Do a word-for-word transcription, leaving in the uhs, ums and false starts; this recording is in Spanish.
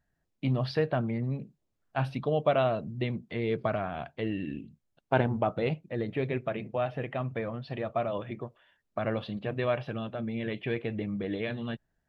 Y no sé, también, así como para, de- eh, para, el, para Mbappé, el hecho de que el París pueda ser campeón sería paradójico. Para los hinchas de Barcelona también el hecho de que Dembélé gane una